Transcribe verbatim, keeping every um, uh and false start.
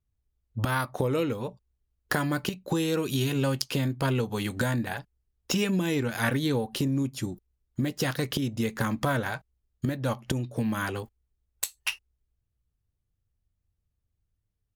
Bar Kololo, kama kikwero iye loc ken pa lobo Uganda, tye mairo aryo ki nucu me cake ki idye Kampala me dok tung kumalo.